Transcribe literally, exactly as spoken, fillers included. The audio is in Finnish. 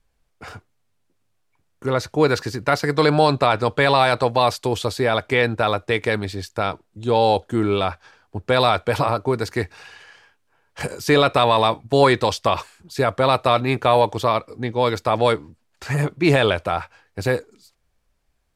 kyllä se kuitenkin, tässäkin tuli monta, että no pelaajat on vastuussa siellä kentällä tekemisistä, joo kyllä, mutta pelaajat pelaa kuitenkin sillä tavalla voitosta, siellä pelataan niin kauan, kun saa, niin kuin oikeastaan voi vihelletään, ja se